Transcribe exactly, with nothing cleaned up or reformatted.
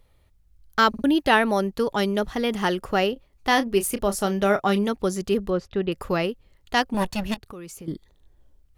আপুনি তাৰ মনটো অন্যফালে ঢাল খুৱাই তাক বেছি পছন্দৰ অন্য পজিটিভ বস্তু দেখুৱাই তাক মটিভেট কৰিছিল।